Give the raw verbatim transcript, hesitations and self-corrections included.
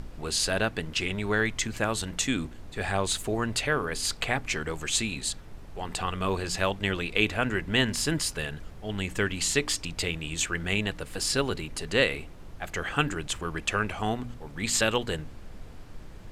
was set up in January two thousand two to house foreign terrorists captured overseas. Guantanamo has held nearly eight hundred men since then. Only thirty-six detainees remain at the facility today, after hundreds were returned home or resettled in